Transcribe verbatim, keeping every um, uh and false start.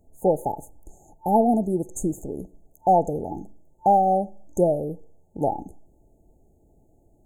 four five. I want to be with two three all day long. All day long.